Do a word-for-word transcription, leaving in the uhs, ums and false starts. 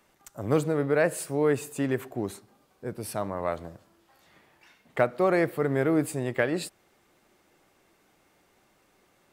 Нужно выбирать свой стиль и вкус. Это самое важное. Которые формируются не количеством,